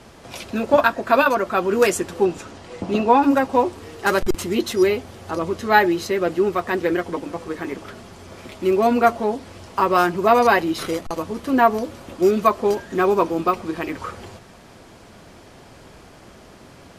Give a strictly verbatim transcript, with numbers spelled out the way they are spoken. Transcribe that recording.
nuko ako kababaro ka buri wese tukumva ni ngombwa ko abatutsi biciwe abahutu babishe babyumva kandi bemera ko bagomba kubihanirwa ni ngombwa ko abantu baba barishe abahutu nabo bumva ko nabo bagomba kubihanirwa